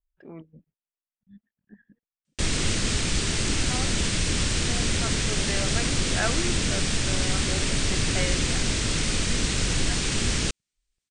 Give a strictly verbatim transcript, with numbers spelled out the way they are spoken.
تقولي. اه، الحمد لله والله كتير قوي، بس هو في الحال يعني.